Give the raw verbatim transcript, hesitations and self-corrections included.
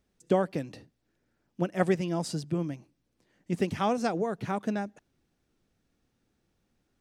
darkened when everything else is booming. You think, how does that work? How can that?